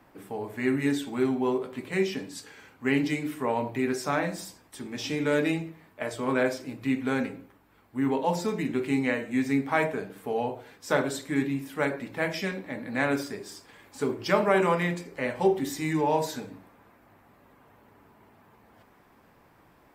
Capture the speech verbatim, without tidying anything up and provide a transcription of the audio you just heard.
for various real-world applications, ranging from data science to machine learning, as well as in deep learning. We will also be looking at using Python for cybersecurity threat detection and analysis. So jump right on it and hope to see you all soon.